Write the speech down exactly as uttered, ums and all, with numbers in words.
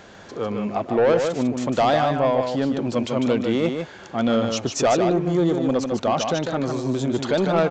ähm, abläuft. Und von daher haben wir auch hier mit unserem Terminal D eine Spezialimmobilie, wo man das gut darstellen kann. Das ist ein bisschen getrennt halt.